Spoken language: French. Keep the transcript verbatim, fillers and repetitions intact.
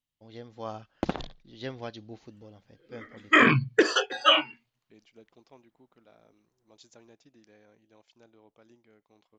Donc, j'aime voir, j'aime voir du beau football en fait, peu importe l'équipe. Et tu dois être content du coup que la Manchester United il est, il est en finale d'Europa League euh, contre